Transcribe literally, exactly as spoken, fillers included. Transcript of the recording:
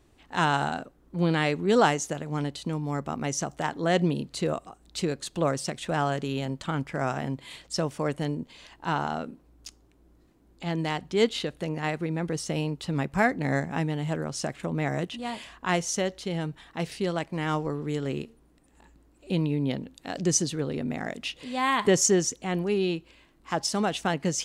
Uh, when I realized that I wanted to know more about myself, that led me to to explore sexuality and tantra and so forth, and uh, and that did shift things. I remember saying to my partner, I'm in a heterosexual marriage. Yes. I said to him, I feel like now we're really in union. Uh, this is really a marriage. Yeah. This is, and we had so much fun because